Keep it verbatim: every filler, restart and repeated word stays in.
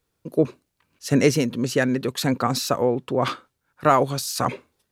sen esiintymisjännityksen kanssa oltua rauhassa.